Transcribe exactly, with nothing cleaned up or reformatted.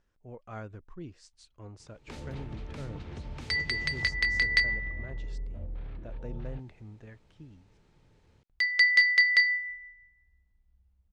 or are the priests on such friendly terms with his satanic majesty that they lend him their keys?